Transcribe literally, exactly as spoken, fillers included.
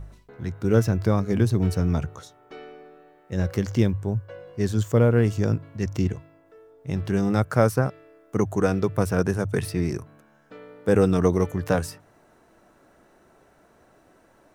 Lectura del Santo Evangelio según San Marcos. En aquel tiempo, Jesús fue a la región de Tiro. Entró en una casa procurando pasar desapercibido, pero no logró ocultarse.